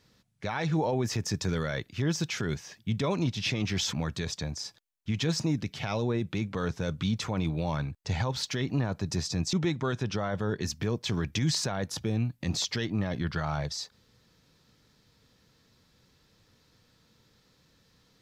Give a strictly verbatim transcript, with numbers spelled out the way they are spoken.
Guy who always hits it to the right. Here's the truth. You don't need to change your more distance. You just need the Callaway Big Bertha B twenty-one to help straighten out the distance. New Big Bertha driver is built to reduce side spin and straighten out your drives.